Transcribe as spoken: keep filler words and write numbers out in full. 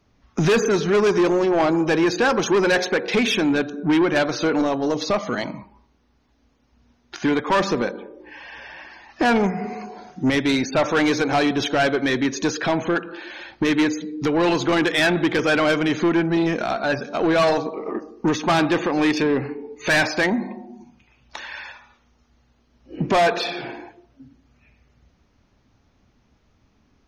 this is really the only one that he established with an expectation that we would have a certain level of suffering through the course of it. And maybe suffering isn't how you describe it. Maybe it's discomfort. Maybe it's the world is going to end because I don't have any food in me. I, I, we all respond differently to fasting. But